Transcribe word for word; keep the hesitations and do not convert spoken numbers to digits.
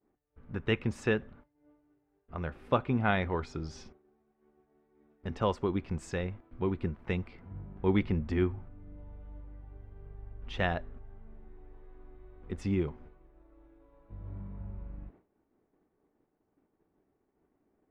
that they can sit on their fucking high horses and tell us what we can say, what we can think, what we can do. Chat, it's you.